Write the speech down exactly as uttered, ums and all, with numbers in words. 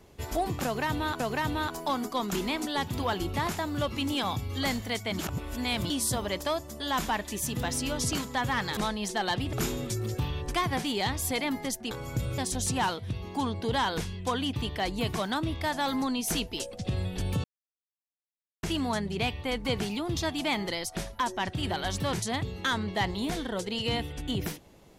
Un programa, programa on combinem l'actualitat amb l'opinió, l'entreteniment i, sobretot, la participació ciutadana. Monis de la vida. Cada dia serem testimoni social, cultural, política i econòmica del municipi. Sentim-ho en directe de dilluns a divendres, a partir de les dotze, amb Daniel Rodríguez i